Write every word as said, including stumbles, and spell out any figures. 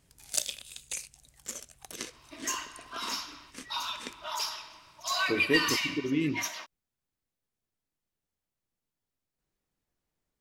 Perfecto, súper bien.